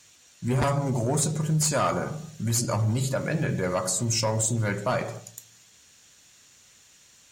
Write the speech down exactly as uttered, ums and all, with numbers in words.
Wir haben große Potenziale, wir sind auch nicht am Ende der Wachstumschancen weltweit.